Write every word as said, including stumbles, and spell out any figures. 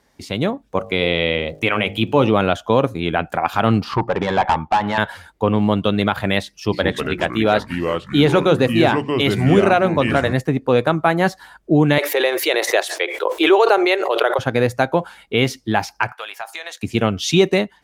diseño, porque tiene un equipo, Joan Lascorz, y la, trabajaron súper bien la campaña, con un montón de imágenes súper explicativas. Y es lo que os decía, es, que os es decía, muy raro encontrar eso. en este tipo de campañas una excelencia en este aspecto. Y luego también, otra cosa que destaco es las actualizaciones, que hicieron siete,